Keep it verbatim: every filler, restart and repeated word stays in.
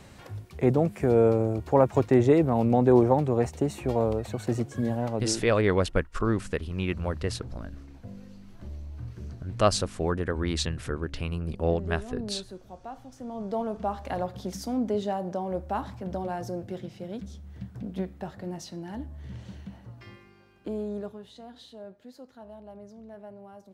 Et donc, euh, pour la protéger, ben, on demandait aux gens de rester sur, euh, sur ces itinéraires. His failure was but proof that he needed more discipline, and thus afforded a reason for retaining the old methods. Les gens ne se croient pas forcément dans le parc, alors qu'ils sont déjà dans le parc, dans la zone périphérique du parc national. Et ils recherchent plus au travers de la maison de la Vanoise.